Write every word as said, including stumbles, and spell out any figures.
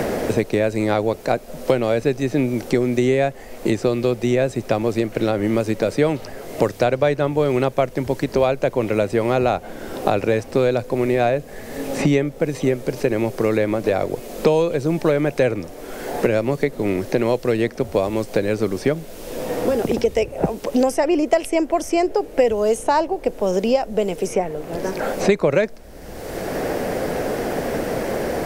Se queda sin agua. Bueno, a veces dicen que un día y son dos días y estamos siempre en la misma situación. Portar Baidambo en una parte un poquito alta con relación a la, al resto de las comunidades, siempre, siempre tenemos problemas de agua. Todo es un problema eterno. Esperamos que con este nuevo proyecto podamos tener solución. Bueno, y que te, no se habilita al cien por ciento, pero es algo que podría beneficiarlos, ¿verdad? Sí, correcto.